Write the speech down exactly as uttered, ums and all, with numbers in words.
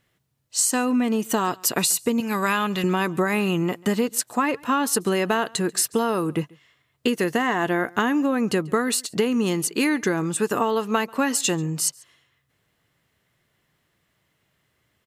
So many thoughts are spinning around in my brain that it's quite possibly about to explode. Either that, or I'm going to burst Damien's eardrums with all of my questions.